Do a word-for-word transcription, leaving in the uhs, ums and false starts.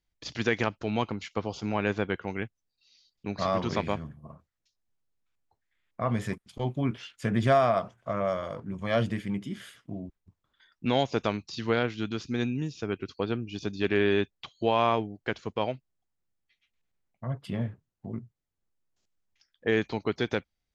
C'est plus agréable pour moi comme je suis pas forcément à l'aise avec l'anglais. Donc c'est Ah plutôt oui, sympa. je vois. Ah, mais c'est trop cool. C'est déjà euh, le voyage définitif ou... Non, c'est un petit voyage de deux semaines et demie, ça va être le troisième. J'essaie d'y aller trois ou quatre fois par an. Ah, tiens, cool. Et de ton côté, t'as